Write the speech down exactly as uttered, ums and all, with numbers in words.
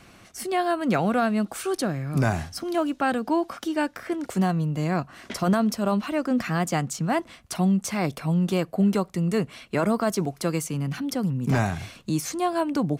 순양함은 영어로 하면 크루저예요. 네. 속력이 빠르고 크기가 큰 군함인데요. 전함처럼 화력은 강하지 않지만 정찰, 경계, 공격 등등 여러 가지 목적에 쓰이는 함정입니다. 네. 이 순양함도 목